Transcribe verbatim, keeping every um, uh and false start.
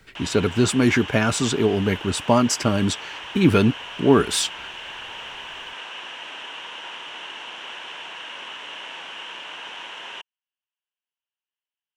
He said if this measure passes, it will make response times even worse.